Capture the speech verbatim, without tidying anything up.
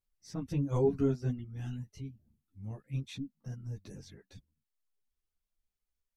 something older than humanity, more ancient than the desert.